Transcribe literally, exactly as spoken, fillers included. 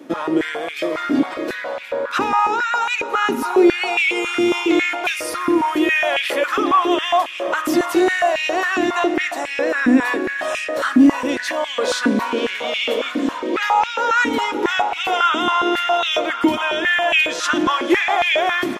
Hide mazui بسوی خدا عطرت دمیده همه جاشنی من ببر گل شقایق